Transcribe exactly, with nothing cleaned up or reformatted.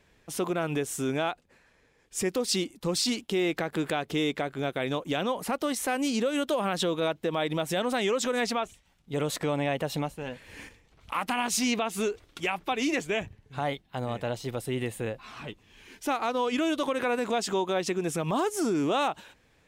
早速なんですが、瀬戸市都市計画課計画係の矢野聡さんにいろいろとお話を伺ってまいります。矢野さん、よろしくお願いします。よろしくお願いいたします。新しいバス、やっぱりいいですね。はい、あの新しいバスいいです。はい、さあ、あのいろいろとこれからね詳しくお伺いしていくんですが、まずは